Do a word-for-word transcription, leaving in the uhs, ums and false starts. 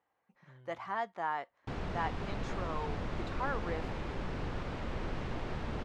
that Mm. had that that intro guitar riff